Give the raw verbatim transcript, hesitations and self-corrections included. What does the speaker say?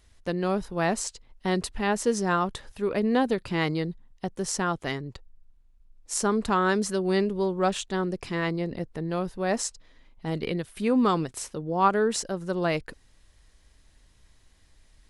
the northwest and passes out through another canyon at the south end. Sometimes the wind will rush down the canyon at the northwest, and in a few moments the waters of the lake